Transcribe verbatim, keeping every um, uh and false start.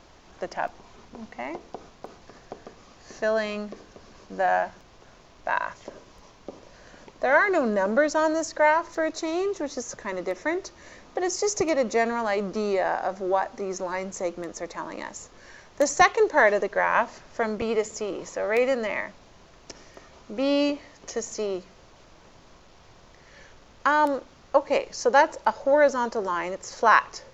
the tub, okay? Filling the bath. There are no numbers on this graph for a change, which is kind of different, but it's just to get a general idea of what these line segments are telling us. The second part of the graph from B to C, so right in there, B to C. Um, okay, so that's a horizontal line, it's flat.